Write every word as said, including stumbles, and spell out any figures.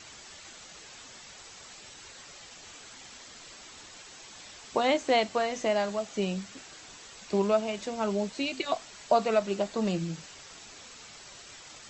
Puede ser, puede ser algo así. ¿Tú lo has hecho en algún sitio o te lo aplicas tú mismo?